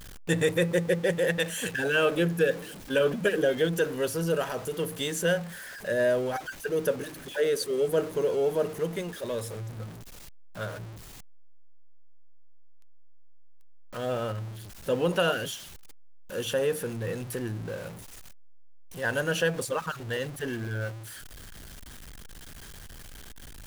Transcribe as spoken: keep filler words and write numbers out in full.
انا لو جبت لو جبت لو جبت البروسيسور وحطيته في كيسه، آه، وعملت له تبريد كويس واوفر اوفر كلوكينج، خلاص انت. اه اه. طب وانت ش- شايف ان انتل، يعني انا شايف بصراحه ان انتل.